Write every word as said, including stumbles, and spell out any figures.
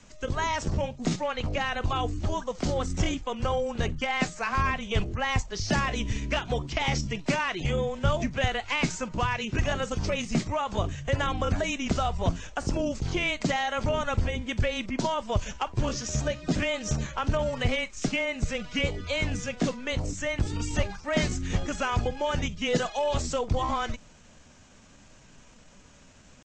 The last punk who fronted got a mouth full of false teeth. I'm known to gas a hottie and blast a shotty. Got more cash than Gotti. You don't know? You better ask somebody. Big Gunna's a crazy brother, and I'm a lady lover. A smooth kid that'll run up in your baby mother. I push a slick Benz. I'm known to hit skins and get ins and commit sins from sick friends. Cause I'm a money getter, also a honey.